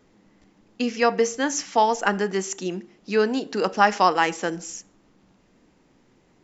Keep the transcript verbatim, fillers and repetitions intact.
if your business falls under this scheme you will need to apply for a licence